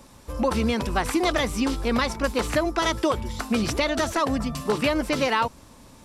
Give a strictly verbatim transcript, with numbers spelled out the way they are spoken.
Movimento Vacina Brasil é mais proteção para todos. Ministério da Saúde, Governo Federal.